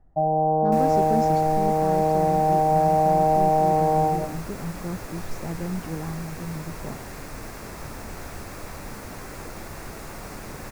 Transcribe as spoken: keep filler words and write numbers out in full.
Number sequence is three five seven eight nine five three three W and date of birth is seventh July nineteen ninety-four.